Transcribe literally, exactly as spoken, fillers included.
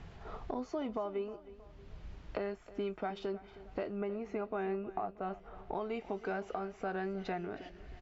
Also evolving is the impression that many Singaporean authors only focus on certain genres.